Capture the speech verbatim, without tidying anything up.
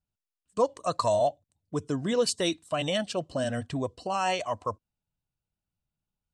Book a call with the Real Estate Financial Planner to apply our proposal.